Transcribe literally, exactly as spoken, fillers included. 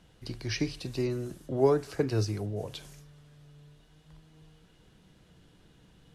Die Geschichte den World Fantasy Award.